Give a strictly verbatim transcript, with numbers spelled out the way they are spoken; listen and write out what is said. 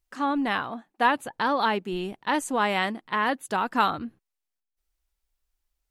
com now. That's L I B S Y N ads dot com.